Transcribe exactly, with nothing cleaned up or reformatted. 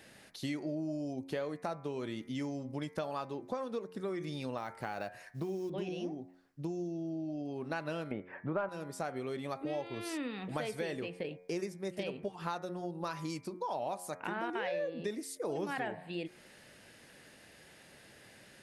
Que o que é o Itadori e o bonitão lá do... Qual é o nome do que loirinho lá, cara? Do... do... Do Nanami, do Nanami, sabe? O loirinho lá com hum, óculos, o mais sei, velho. Sei, sei, sei. Eles metendo sei. porrada no Marrito. Nossa, aquilo Ai, é delicioso. Que maravilha.